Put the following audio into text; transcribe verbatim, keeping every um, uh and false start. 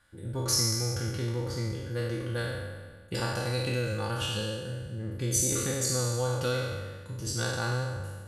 البوكسينج ممكن كيك بوكسينج الذي ولا في حتى حاجة كده معرفش كان في حاجة اسمها مواي تاي كنت سمعت عنها